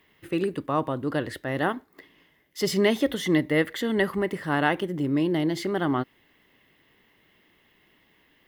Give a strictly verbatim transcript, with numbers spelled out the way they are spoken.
Φίλοι του Πάω Παντού, καλησπέρα. Σε συνέχεια των συνεντεύξεων έχουμε τη χαρά και την τιμή να είναι σήμερα μαζί